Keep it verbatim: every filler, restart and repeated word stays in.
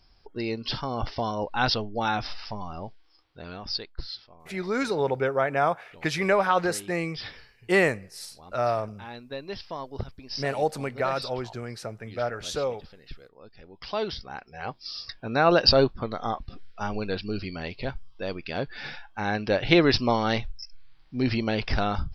the entire file as a WAV file. There we are, six, five. If you lose a little bit right now, because you know how this three, thing ends. Um, and then this file will have been saved. Man, ultimately, God's always doing something better. So, okay, we'll close that now. And now let's open up uh, Windows Movie Maker. There we go. And uh, here is my Movie Maker